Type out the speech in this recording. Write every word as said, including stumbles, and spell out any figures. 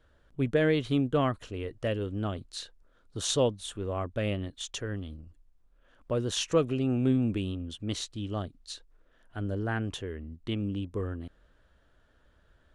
We buried him darkly at dead of night, the sods with our bayonets turning, by the struggling moonbeams' misty light, and the lantern dimly burning.